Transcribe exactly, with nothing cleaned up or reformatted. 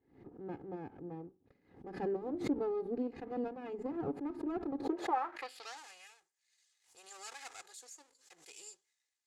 ما ما ما ما خلوهمش يبوظوا لي الحاجه اللي انا عايزاها، وفي نفس الوقت ما ادخلش اعاق في صراع يعني. يعني هو انا هبقى بشوفهم قد ايه